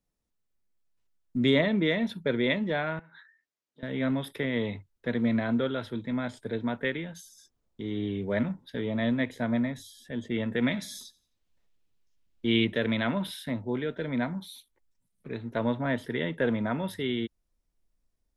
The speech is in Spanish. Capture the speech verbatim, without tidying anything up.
Bien, bien, súper bien. Ya, ya digamos que terminando las últimas tres materias y bueno, se vienen exámenes el siguiente mes y terminamos, en julio terminamos, presentamos maestría y terminamos.